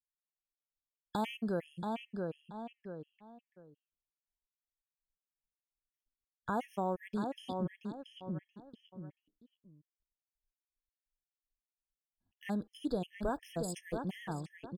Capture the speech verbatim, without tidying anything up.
angry, angry, angry, angry. I've already, I've already, I've already, I've already eaten. I'm eating breakfast right now.